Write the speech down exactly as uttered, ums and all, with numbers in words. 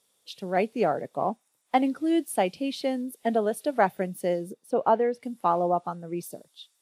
to write the article and includes citations and a list of references so others can follow up on the research.